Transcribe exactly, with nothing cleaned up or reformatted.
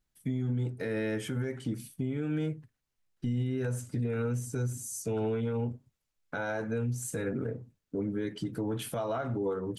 Filme, é, deixa eu ver aqui. Filme que as crianças sonham. Adam Sandler. Vamos ver aqui que eu vou te falar agora.